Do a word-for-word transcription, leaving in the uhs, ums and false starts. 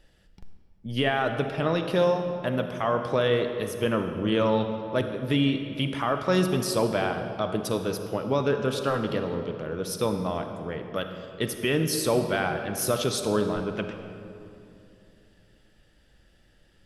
Yeah, the penalty kill and the power play has been a real, like the the power play has been so bad up until this point. Well, they're, they're starting to get a little bit better. They're still not great, but it's been so bad and such a storyline that the